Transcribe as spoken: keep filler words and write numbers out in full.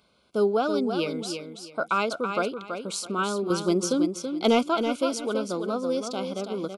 Though well in years, her eyes were bright, her smile was winsome, and I thought her face one of the loveliest I had ever looked